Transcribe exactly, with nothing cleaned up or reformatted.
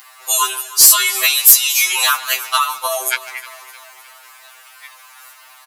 誰未自願壓力爆煲？